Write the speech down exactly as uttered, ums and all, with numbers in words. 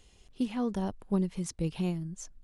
He held up one of his big hands.